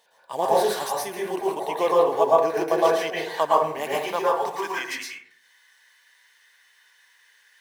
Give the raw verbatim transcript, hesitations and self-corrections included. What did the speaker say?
আমাদের স্বাস্থ্যের উপর ক্ষতিকর প্রভাব ফেলতে পারে, আমি ম্যাগি নামে অর্থ করে দিয়েছি।